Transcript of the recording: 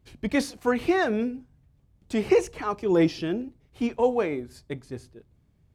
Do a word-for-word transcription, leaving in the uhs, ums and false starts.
Because for him, to his calculation, he always existed.